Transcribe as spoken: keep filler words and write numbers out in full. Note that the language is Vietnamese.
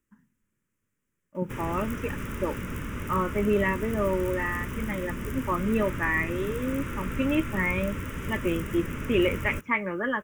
Ồ, có lắm chị ạ. Kiểu, ờ, tại vì là bây giờ là trên này là cũng có nhiều cái phòng fitness này, là cái cái tỷ lệ cạnh tranh nó rất là